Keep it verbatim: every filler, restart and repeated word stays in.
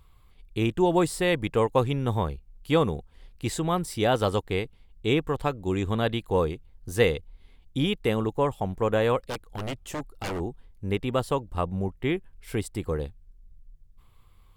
এইটো অৱশ্যে বিতৰ্কহীন নহয়, কিয়নো কিছুমান ছিয়া যাজকে এই প্ৰথাক গৰিহণা দি কয় যে ই তেওঁলোকৰ সম্প্ৰদায়ৰ এক অনিচ্ছুক আৰু নেতিবাচক ভাবমূৰ্তিৰ সৃষ্টি কৰে।